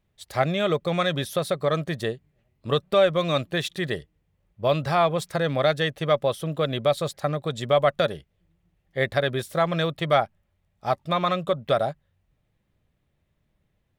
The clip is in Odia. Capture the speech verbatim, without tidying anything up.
ସ୍ଥାନୀୟ ଲୋକମାନେ ବିଶ୍ୱାସ କରନ୍ତି ଯେ ମୃତ ଏବଂ ଅନ୍ତ୍ୟେଷ୍ଟିରେ ବନ୍ଧା ଅବସ୍ଥାରେ ମରାଯାଇଥିବା ପଶୁଙ୍କ ନିବାସ ସ୍ଥାନକୁ ଯିବା ବାଟରେ ଏଠାରେ ବିଶ୍ରାମ ନେଉଥିବା ଆତ୍ମାମାନଙ୍କ ଦ୍ୱାରା